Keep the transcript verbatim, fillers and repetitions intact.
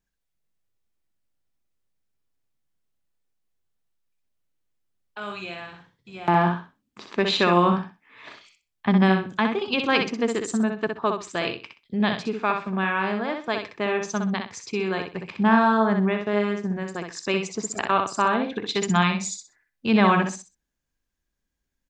Oh, yeah. Yeah, for sure. And, um, I think you'd like to visit some of the pubs, like, not too far from where I live, like, there are some next to, like, the canal and rivers, and there's, like, space to sit outside, which is nice, you know, on a s